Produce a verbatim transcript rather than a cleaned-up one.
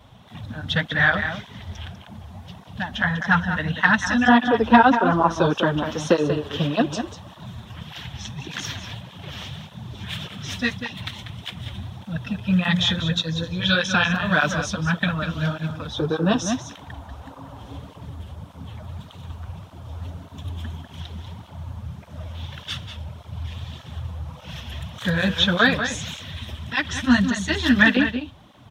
Um, check it out. Not trying to tell him that he has to interact with the cows, but I'm also trying not to say that he can't. Stick with kicking action, which is usually a sign of arousal, so I'm not going to let him go any closer than this. Good choice. Excellent decision, ready?